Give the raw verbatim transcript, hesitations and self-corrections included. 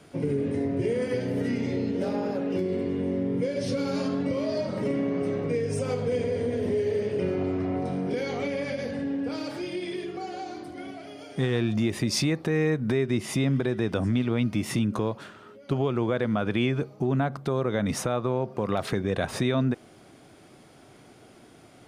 El diecisiete de diciembre de dos mil veinticinco tuvo lugar en Madrid un acto organizado por la Federación de